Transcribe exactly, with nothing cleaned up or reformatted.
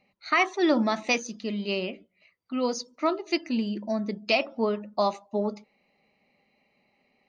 Hypholoma fasciculaire grows prolifically on the deadwood of both